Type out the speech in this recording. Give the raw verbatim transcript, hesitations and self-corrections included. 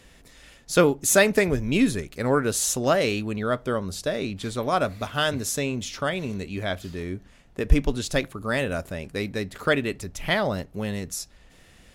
So same thing with music. In order to slay when you're up there on the stage, there's a lot of behind-the-scenes training that you have to do that people just take for granted, I think. They they credit it to talent when it's